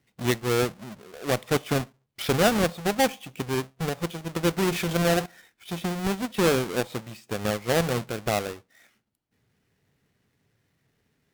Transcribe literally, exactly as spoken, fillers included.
jego łatwością przemiany osobowości, kiedy no, chociażby dowiaduje się, że miał wcześniej inne życie osobiste, miał żonę i tak dalej.